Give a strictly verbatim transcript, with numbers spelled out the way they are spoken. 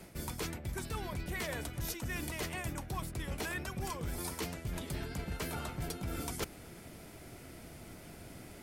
Cause no one cares, she's in there and the wolf's still in the woods.